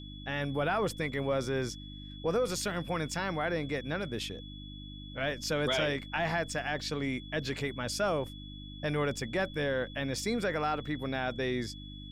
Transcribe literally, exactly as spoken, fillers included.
And what I was thinking was, is, well, there was a certain point in time where I didn't get none of this shit, right? So it's right. like I had to actually educate myself in order to get there. And it seems like a lot of people nowadays,